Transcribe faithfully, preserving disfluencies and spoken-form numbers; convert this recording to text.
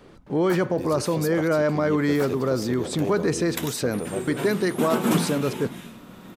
Hoje a população negra é a maioria do Brasil, cinquenta e seis por cento. oitenta e quatro por cento das pessoas